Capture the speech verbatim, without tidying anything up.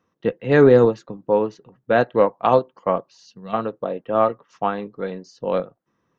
The area was composed of bedrock outcrops surrounded by dark, fine-grained soil.